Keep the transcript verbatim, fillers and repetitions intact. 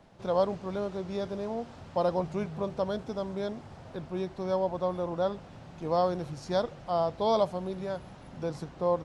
Trabar un problema que hoy día tenemos para construir prontamente también el proyecto de agua potable rural que va a beneficiar a toda la familia del sector.